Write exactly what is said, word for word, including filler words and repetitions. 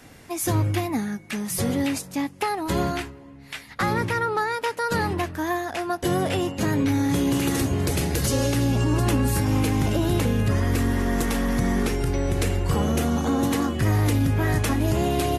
そっけなくスルーしちゃったの。あなたの前だとなんだかうまくいかない。人生は後悔ばかり。